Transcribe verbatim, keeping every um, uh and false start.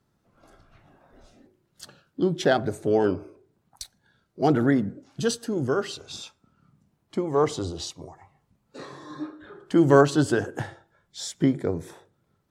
Luke chapter four, and I wanted to read just two verses. Two verses this morning. Two verses that speak of